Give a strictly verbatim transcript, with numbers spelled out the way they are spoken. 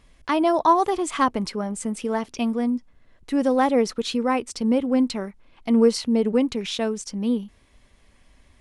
I know all that has happened to him since he left England, through the letters which he writes to Midwinter, and which Midwinter shows to me.